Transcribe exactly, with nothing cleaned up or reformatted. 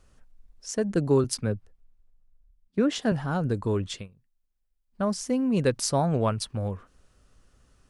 Said the goldsmith, "You shall have the gold chain. Now sing me that song once more."